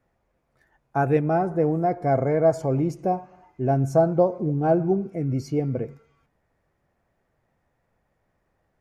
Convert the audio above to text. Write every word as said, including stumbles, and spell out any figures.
Además de una carrera solista, lanzando un álbum en diciembre.